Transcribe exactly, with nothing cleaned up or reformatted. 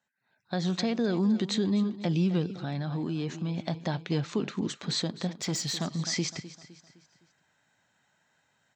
Resultatet er uden betydning. Alligevel regner H I F med, at der bliver fuldt hus på søndag til sæsonens sidste.